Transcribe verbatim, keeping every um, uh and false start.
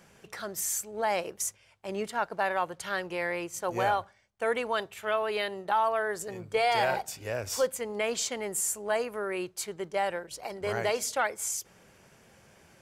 become slaves. And you talk about it all the time, Gary, so yeah. well. thirty-one trillion dollars in, in debt, debt yes. puts a nation in slavery to the debtors. And then right. they start